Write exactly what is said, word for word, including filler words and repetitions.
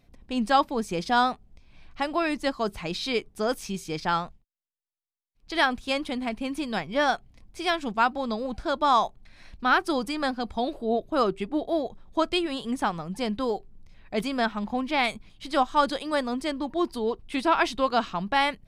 并交付协商。韩国瑜最后才是择期协商。这两天全台天气暖热，气象署发布浓雾特报，马祖、金门和澎湖会有局部雾或低云影响能见度。而金门航空站十九号就因为能见度不足，取消二十多个航班，